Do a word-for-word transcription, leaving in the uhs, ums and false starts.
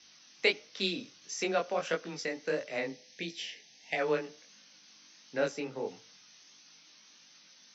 Take Key, Singapore Shopping Centre and Peacehaven Nursing Home.